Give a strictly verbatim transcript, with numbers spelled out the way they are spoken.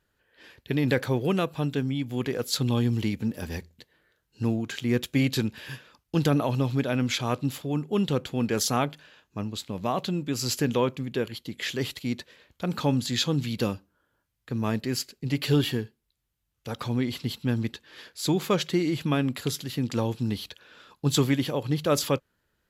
Denn in der Corona-Pandemie wurde er zu neuem Leben erweckt. Not lehrt beten und dann auch noch mit einem schadenfrohen Unterton, der sagt, man muss nur warten, bis es den Leuten wieder richtig schlecht geht, dann kommen sie schon wieder. Gemeint ist in die Kirche. Da komme ich nicht mehr mit. So verstehe ich meinen christlichen Glauben nicht. Und so will ich auch nicht als Ver